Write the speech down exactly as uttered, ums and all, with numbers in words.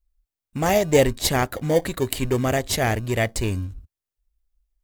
Mae dher chak ma okiko kido marachar gi rateng'.